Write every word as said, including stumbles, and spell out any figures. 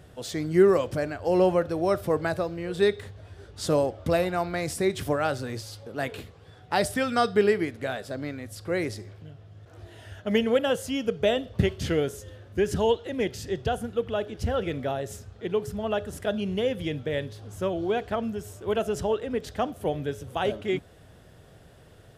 in Europe and all over the world for metal music. So playing on main stage for us is like, I still not believe it, guys. I mean, it's crazy. Yeah. I mean, when I see the band pictures, this whole image, it doesn't look like Italian guys. It looks more like a Scandinavian band. So where come this? Where does this whole image come from? This Viking.